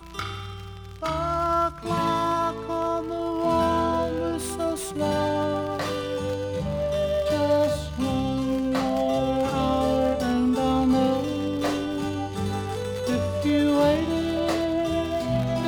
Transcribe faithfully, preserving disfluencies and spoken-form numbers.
The clock on the wall is so slow. Just one more hour and I'll know if you waited